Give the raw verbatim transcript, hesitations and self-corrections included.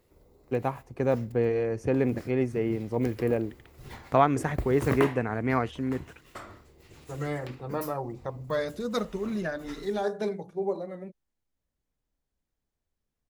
لتحت كده بسلم داخلي زي نظام الفلل. طبعا مساحة كويسة جدا على مية وعشرين متر. تمام تمام قوي. طب تقدر تقول لي يعني ايه العده المطلوبه اللي انا ممكن